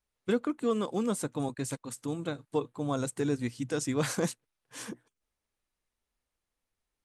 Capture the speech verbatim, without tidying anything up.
Pero creo que uno, uno se como que se acostumbra, po- como a las teles viejitas igual.